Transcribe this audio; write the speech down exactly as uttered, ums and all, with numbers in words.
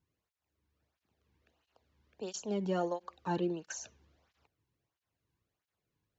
Песня «Диалог» А ремикс.